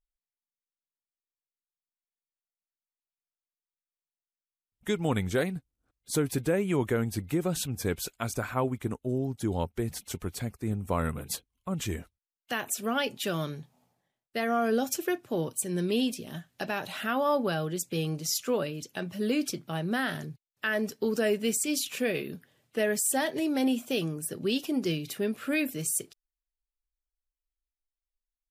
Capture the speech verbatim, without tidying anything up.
Good morning, Jane. So today you're going to give us some tips as to how we can all do our bit to protect the environment, aren't you? That's right, John. There are a lot of reports in the media about how our world is being destroyed and polluted by man. And although this is true, there are certainly many things that we can do to improve this situation.